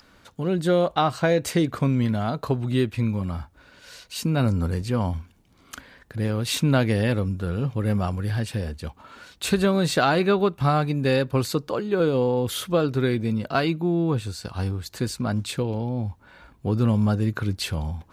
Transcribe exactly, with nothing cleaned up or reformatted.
오늘 저 아하의 Take On Me나 거북이의 빙고나 신나는 노래죠. 그래요. 신나게 여러분들 올해 마무리 하셔야죠. 최정은 씨, 아이가 곧 방학인데 벌써 떨려요. 수발 들어야 되니 아이고 하셨어요. 아이고 스트레스 많죠. 모든 엄마들이 그렇죠.